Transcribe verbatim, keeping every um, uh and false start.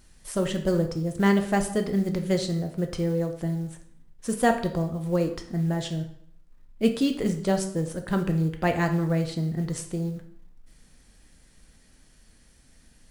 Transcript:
Sociability is manifested in the division of material things, susceptible of weight and measure. A Keith is justice accompanied by admiration and esteem.